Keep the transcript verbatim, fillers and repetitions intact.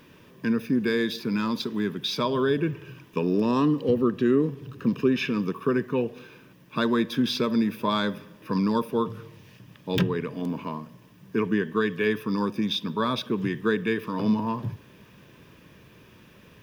in a few days to announce that we have accelerated the long overdue completion of the critical Highway two seventy-five from Norfolk all the way to Omaha. It'll be a great day for Northeast Nebraska. It'll be a great day for Omaha.